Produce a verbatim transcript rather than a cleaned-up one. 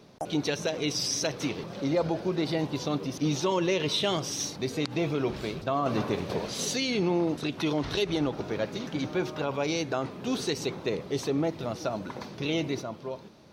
Kinshasa est satirique. Il y a beaucoup de jeunes qui sont ici. Ils ont leur chance de se développer dans les territoires. Si nous structurons très bien nos coopératives, ils peuvent travailler dans tous ces secteurs et se mettre ensemble, créer des emplois.